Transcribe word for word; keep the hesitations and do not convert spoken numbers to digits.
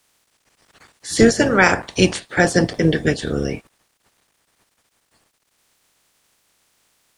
Susan wrapped each present individually.